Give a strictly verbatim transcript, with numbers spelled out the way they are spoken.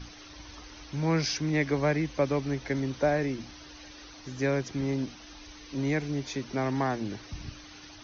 Можешь мне говорить подобный комментарий, сделать мне нервничать нормально.